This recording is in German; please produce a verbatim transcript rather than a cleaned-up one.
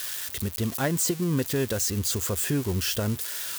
mit dem einzigen Mittel, das ihm zur Verfügung stand,